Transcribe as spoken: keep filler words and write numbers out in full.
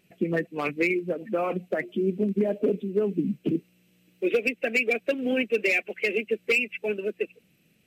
aqui mais uma vez, adoro estar aqui. Bom dia a todos os ouvintes. Os ouvintes também gostam muito dela, porque a gente sente quando você